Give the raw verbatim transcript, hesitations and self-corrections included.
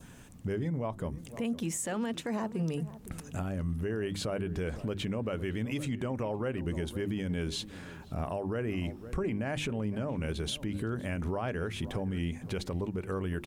Vivian, welcome. Thank you so much for having me. I am very excited to let you know about Vivian, if you don't already, because Vivian is uh, already pretty nationally known as a speaker and writer. She told me just a little bit earlier